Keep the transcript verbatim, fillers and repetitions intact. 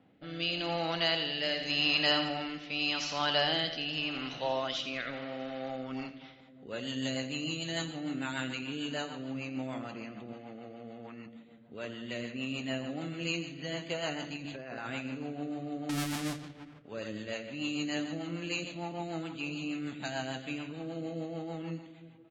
المؤمنون الذين هم في صلاتهم خاشعون والذين هم عن اللغو معرضون والذين هم للزكاة فاعلون والذين هم لفروجهم حافظون